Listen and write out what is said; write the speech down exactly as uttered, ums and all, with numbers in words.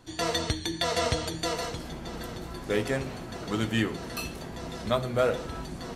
Bacon with a view. Nothing better.